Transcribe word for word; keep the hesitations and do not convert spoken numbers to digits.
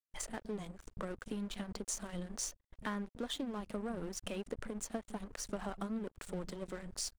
at length broke the enchanted silence, and, blushing like a rose, gave the prince her thanks for her unlooked-for deliverance.